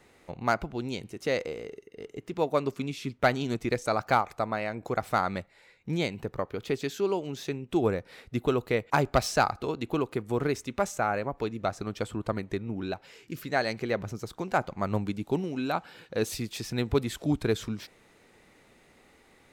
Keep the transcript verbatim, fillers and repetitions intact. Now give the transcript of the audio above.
Ma proprio niente, cioè è, è, è tipo quando finisci il panino e ti resta la carta ma hai ancora fame. Niente proprio, cioè c'è solo un sentore di quello che hai passato, di quello che vorresti passare, ma poi di base non c'è assolutamente nulla. Il finale anche lì è abbastanza scontato, ma non vi dico nulla, eh, si, ci se ne può discutere sul